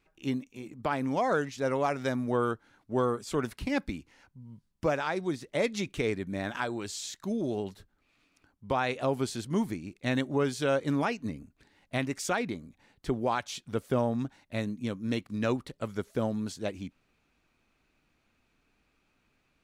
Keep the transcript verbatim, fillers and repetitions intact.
in, in by and large, that a lot of them were were sort of campy. But I was educated, man. I was schooled by Elvis's movie, and it was uh, enlightening and exciting to watch the film and, you know, make note of the films that he